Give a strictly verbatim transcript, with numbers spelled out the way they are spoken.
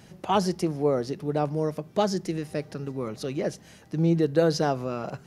positive words, it would have more of a positive effect on the world. So yes, the media does have a